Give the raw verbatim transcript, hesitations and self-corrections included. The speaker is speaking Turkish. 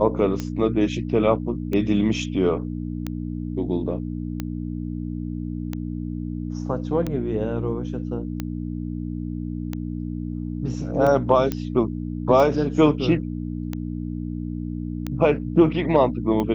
halk arasında değişik telaffuz edilmiş diyor Google'da. Saçma gibi ya röveşata. Bisiklet. Yani bicycle. Bicycle kick. Bicycle kick mantıklı mı?